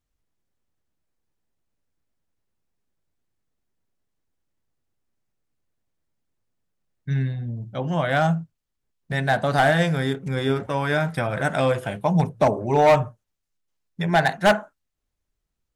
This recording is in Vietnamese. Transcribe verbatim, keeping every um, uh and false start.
Ừ, đúng rồi á, nên là tôi thấy người người yêu tôi á, trời đất ơi phải có một tủ luôn, nhưng mà lại rất